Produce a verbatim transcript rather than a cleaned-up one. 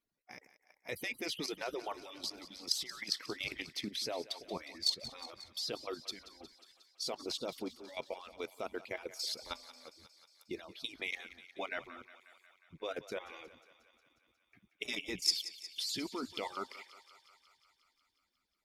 I, I think this was another one of those that was a series created to sell toys, um, similar to some of the stuff we grew up on with Thundercats, uh, you know, He-Man, whatever. But uh, it, it's super dark.